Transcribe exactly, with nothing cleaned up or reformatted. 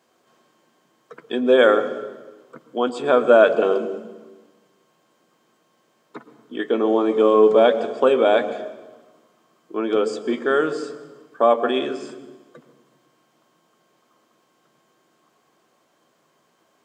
in there, once you have that done, you're going to want to go back to playback. You want to go to speakers, properties,